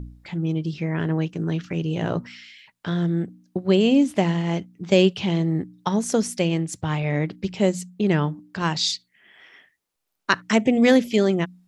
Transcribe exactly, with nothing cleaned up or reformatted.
community here on Awaken Life Radio, um, ways that they can also stay inspired because, you know, gosh, I, I've been really feeling that